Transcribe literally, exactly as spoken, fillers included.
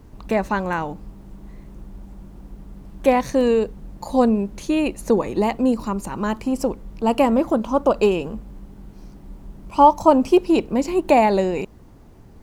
แกฟังเราแกคือคนที่สวยและมีความสามารถที่สุดและแกไม่ควรโทษตัวเองเพราะคนที่ผิดไม่ใช่แกเลย